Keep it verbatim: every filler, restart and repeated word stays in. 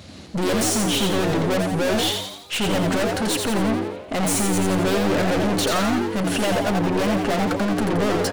The instant she heard the wind rush, she had dropped her spoon, and seizing a baby under each arm, had fled up the gangplank onto the boat.